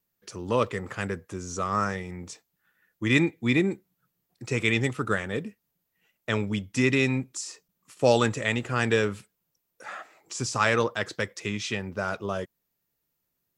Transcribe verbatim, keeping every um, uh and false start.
to look and kind of designed. We didn't we didn't take anything for granted, and we didn't fall into any kind of societal expectation that like